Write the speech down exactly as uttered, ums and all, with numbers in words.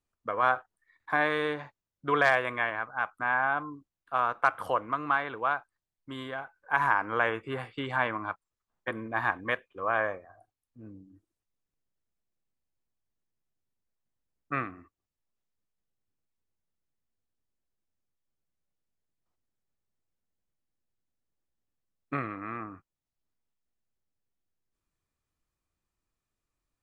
แบบว่าให้ดูแลยังไงครับอาบน้ำเอ่อตัดขนบ้างไหมหรือว่ามีอาหารอะไรที่ที่ให้บ้างครับเป็นอาหารเม็ดหรือว่าอะไรอะอืมอืมอืม